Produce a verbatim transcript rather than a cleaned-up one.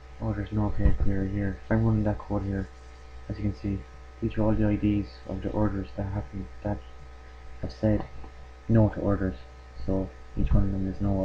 Oh, there's no cave clear here. So I'm running that code here. As you can see, these are all the I Ds of the orders that happen that have said no to orders. So each one of them is no